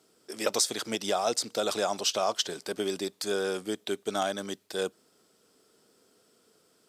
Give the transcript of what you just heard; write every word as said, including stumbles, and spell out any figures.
wird das vielleicht medial zum Teil ein bisschen anders dargestellt. Eben weil dort äh, wird jemand einer mit äh,